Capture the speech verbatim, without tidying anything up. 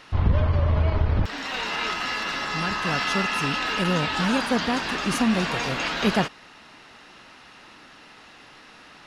Martxoak zortzi edo maiatzak bat izan daiteke. Eta